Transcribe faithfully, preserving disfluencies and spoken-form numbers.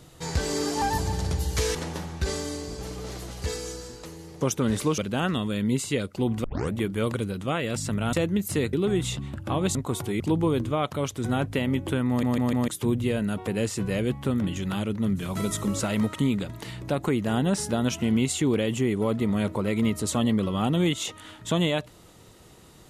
Poštovani slušatelji, dobar dan, ovo je emisija Klub dva Radio Beograda dva, ja sam Rano Sedmice Ilović, a ove sam ko stoji. Klubove dva, kao što znate, emitujemo moj, moj, moj studija na pedeset devetom Međunarodnom Beogradskom sajmu knjiga. Tako i danas, današnju emisiju uređuje i vodi moja koleginica Sonja Milovanović. Sonja, ja